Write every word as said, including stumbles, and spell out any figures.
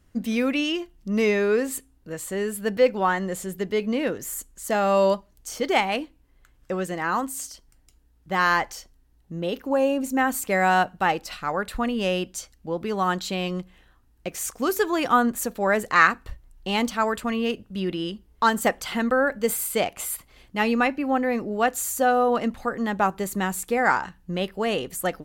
Beauty news. This is the big one. This is the big news. So today it was announced that Make Waves Mascara by Tower twenty-eight will be launching exclusively on Sephora's app and Tower twenty-eight Beauty on September the sixth. Now you might be wondering, what's so important about this mascara, Make Waves? Like,